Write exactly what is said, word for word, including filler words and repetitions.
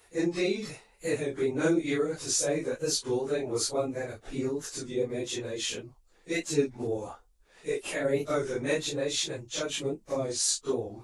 Indeed, it had been no error to say that this building was one that appealed to the imagination. It did more. It carried both imagination and judgment by storm.